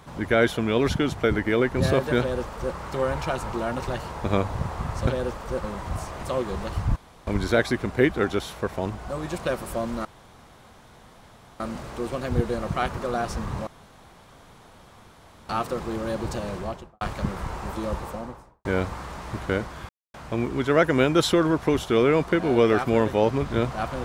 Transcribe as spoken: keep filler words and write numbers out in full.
The guys from the other schools play the Gaelic and yeah, stuff, they yeah? Played it, they were interested to learn it, like. Uh-huh. So played it, it's, it's all good, like. And we just actually compete, or just for fun? No, we just play for fun. And there was one time we were doing a practical lesson. After we were able to watch it back and review our performance. Yeah, okay. And would you recommend this sort of approach to other young people, yeah, where there's more involvement? Yeah. Definitely.